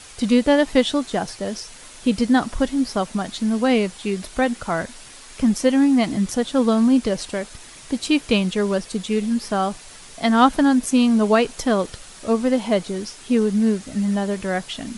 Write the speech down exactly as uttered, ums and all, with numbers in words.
To do that official justice, he did not put himself much in the way of Jude's bread cart, considering that in such a lonely district the chief danger was to Jude himself, and often on seeing the white tilt over the hedges he would move in another direction.